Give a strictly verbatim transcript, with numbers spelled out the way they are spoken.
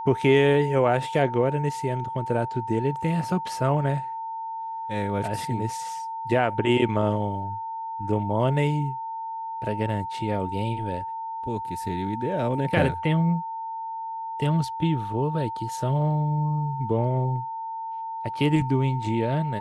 Porque eu acho que agora, nesse ano do contrato dele, ele tem essa opção, né? É, eu acho que Acho que sim. nesse de abrir mão do money pra garantir alguém, velho. Pô, que seria o ideal, né, Cara, cara? tem um, tem uns pivô, velho, que são bons. Aquele do Indiana.